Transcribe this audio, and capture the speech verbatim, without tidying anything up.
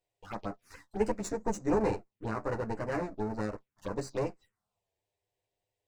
यहाँ पर। तो देखिए पिछले कुछ दिनों में यहाँ पर अगर देखा जाए दो हज़ार चौबीस में